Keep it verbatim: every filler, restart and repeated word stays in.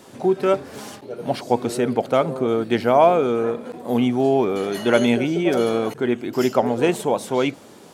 Écoute, moi je crois que c'est important que déjà, euh, au niveau euh, de la mairie, euh, que les, que les Cormozais soient, soient